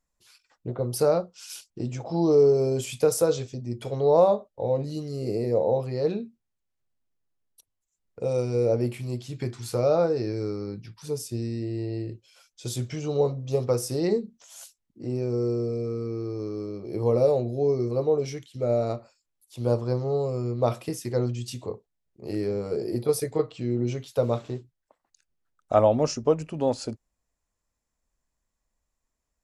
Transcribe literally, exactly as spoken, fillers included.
mais comme ça. Et du coup, euh, suite à ça, j'ai fait des tournois en ligne et en réel, euh, avec une équipe et tout ça. Et euh, du coup, ça s'est ça s'est plus ou moins bien passé. Et, euh, et voilà, en gros, euh, vraiment le jeu qui m'a qui m'a vraiment euh, marqué, c'est Call of Duty, quoi. Et, euh, et toi, c'est quoi que, le jeu qui t'a marqué? Alors moi, je suis pas du tout dans cette